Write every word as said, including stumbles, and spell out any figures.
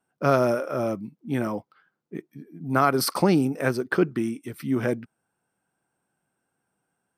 uh, um, you know, not as clean as it could be if you had